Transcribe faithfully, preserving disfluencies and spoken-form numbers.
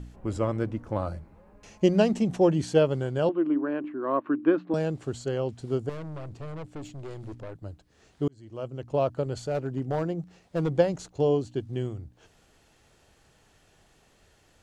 was on the decline. In nineteen forty-seven, an elderly rancher offered this land for sale to the then Montana Fish and Game Department. It was eleven o'clock on a Saturday morning, and the banks closed at noon.